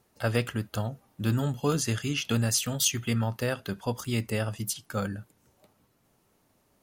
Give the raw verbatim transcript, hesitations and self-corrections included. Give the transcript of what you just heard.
Avec le temps, de nombreuses et riches donations supplémentaires de propriétaires viticoles.